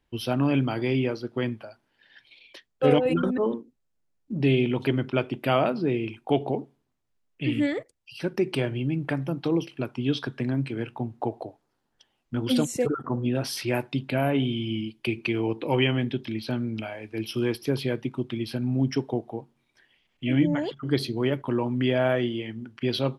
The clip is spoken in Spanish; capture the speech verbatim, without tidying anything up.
gusano del maguey, haz de cuenta. Pero Ay, no. hablando de lo que me platicabas del coco, eh, Ujú. fíjate que a mí me encantan todos los platillos que tengan que ver con coco. Me gusta ¿En mucho serio? la comida asiática y que, que o- obviamente utilizan la del sudeste asiático, utilizan mucho coco. Y yo me Ujú. imagino que si voy a Colombia y empiezo a